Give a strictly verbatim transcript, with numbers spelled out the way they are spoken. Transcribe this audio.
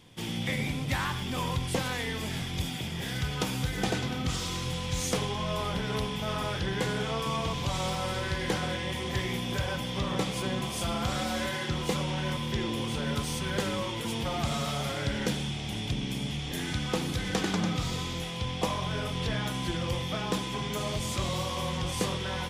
Ain't got no time. So I held my head up high. I hate that burns inside. It was only fuels and selfish pride. All held captive out from the sun. The sun that